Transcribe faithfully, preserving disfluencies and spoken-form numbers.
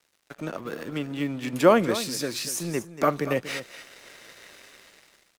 No, but, I mean, you're enjoying this. She's, she's sitting there bumping her.